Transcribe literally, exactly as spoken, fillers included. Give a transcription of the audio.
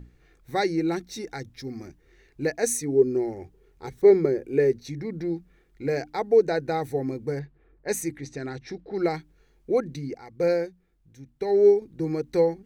va yi la tsi adzome le esi wònɔ aƒeme le dziɖuɖu le abodada vɔ megbe. Esi Christiana Tsuku la woɖi abe dutɔwo dometɔ